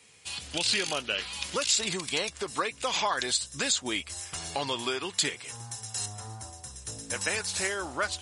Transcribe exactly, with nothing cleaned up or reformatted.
We'll see you Monday. Let's see who yanked the break the hardest this week on the Little Ticket. Advanced Hair Rest